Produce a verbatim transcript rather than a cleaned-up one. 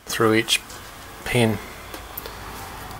through each pin.